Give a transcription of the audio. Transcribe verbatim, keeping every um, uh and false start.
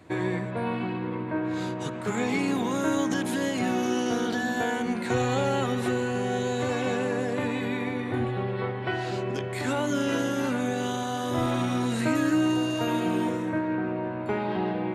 A grey world that veiled and covered the color